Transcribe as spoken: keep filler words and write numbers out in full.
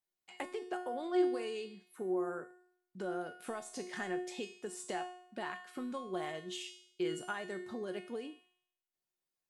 I think the only way for the for us to kind of take the step back from the ledge is either politically